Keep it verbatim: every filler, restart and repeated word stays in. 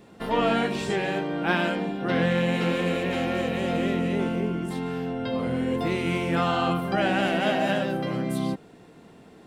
Worship and praise, worthy of reverence.